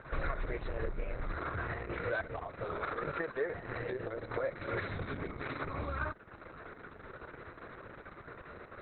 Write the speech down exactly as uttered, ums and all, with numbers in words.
concentration of the team, and that's awesome. It's good dude. Dude, it was quick.